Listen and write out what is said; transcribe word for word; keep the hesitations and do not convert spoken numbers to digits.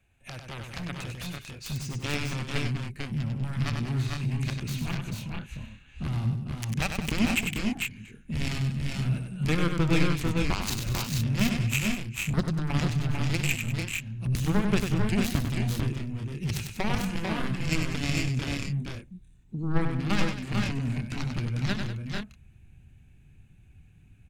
at their fingertips since the days that they could, you know, learn how to use the smartphone. Um, um, that's a game changer. And, and they're related for the process. And manage, recognize the foundation, absorb it, reduce it, reduce it, with it is far, far anything that we're organized, kind of, kind of,